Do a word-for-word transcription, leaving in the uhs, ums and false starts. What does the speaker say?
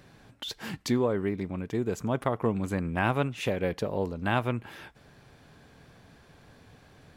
Do I really want to do this? My parkrun was in Navan. Shout out to all the Navan.